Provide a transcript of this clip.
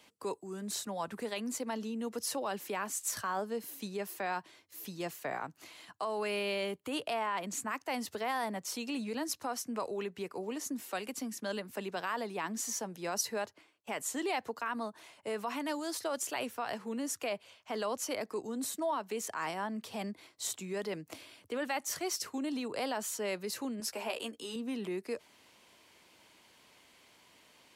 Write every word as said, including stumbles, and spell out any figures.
gå uden snor. Du kan ringe til mig lige nu på tooghalvfjerds tredive fireogfyrre fireogfyrre. Og øh, det er en snak, der er inspireret af en artikel i Jyllandsposten, hvor Ole Birk Olesen, folketingsmedlem for Liberal Alliance, som vi også hørte her tidligere i programmet, øh, hvor han er ude at slå et slag for, at hunde skal have lov til at gå uden snor, hvis ejeren kan styre dem. Det vil være et trist hundeliv ellers, øh, hvis hunden skal have en evig lykke.